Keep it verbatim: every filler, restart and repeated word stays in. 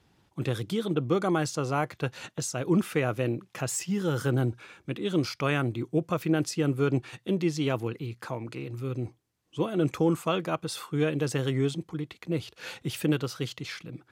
Und der regierende Bürgermeister sagte, es sei unfair, wenn Kassiererinnen mit ihren Steuern die Oper finanzieren würden, in die sie ja wohl eh kaum gehen würden. So einen Tonfall gab es früher in der seriösen Politik nicht. Ich finde das richtig schlimm.